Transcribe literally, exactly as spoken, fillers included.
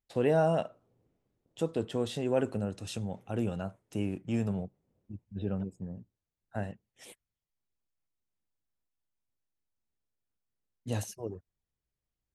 そりゃ、ちょっと調子悪くなる年もあるよなっていういうのも、もちろんですね。はい。いや、そうです。